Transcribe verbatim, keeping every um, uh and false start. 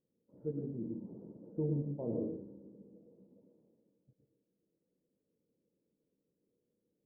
Trinity soon followed.